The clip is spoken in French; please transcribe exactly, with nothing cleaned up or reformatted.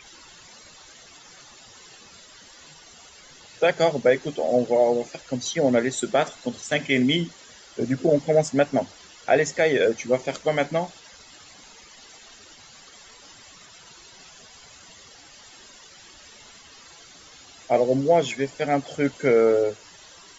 D'accord, bah écoute, on va, on va faire comme si on allait se battre contre cinq ennemis. Euh, du coup, on commence maintenant. Allez, Sky, euh, tu vas faire quoi maintenant? Alors moi, je vais faire un truc. euh,